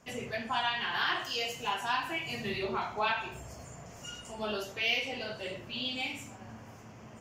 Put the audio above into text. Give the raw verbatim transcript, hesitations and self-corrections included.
Sirven para nadar y desplazarse en medios acuáticos, como los peces, los delfines,